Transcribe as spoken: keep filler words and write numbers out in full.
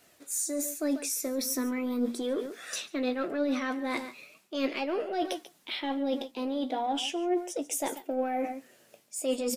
It's just like so summery and cute, and I don't really have that. And I don't like have like any doll shorts except for Sage's